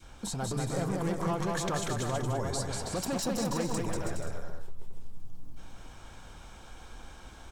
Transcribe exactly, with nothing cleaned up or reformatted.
Listen, I believe every great project starts with the right voice. Let's make something great together.